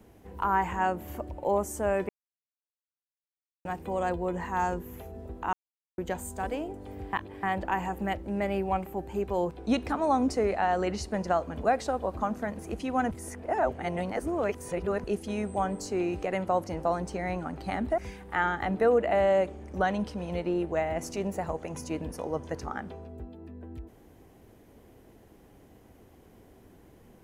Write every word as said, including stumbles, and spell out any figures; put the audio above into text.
I have also been, I thought I would have uh, just studying, and I have met many wonderful people. You'd come along to a leadership and development workshop or conference if you want to if you want to get involved in volunteering on campus uh, and build a learning community where students are helping students all of the time.